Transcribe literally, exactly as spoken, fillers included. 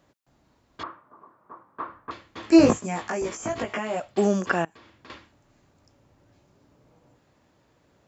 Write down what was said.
песня а я вся такая умка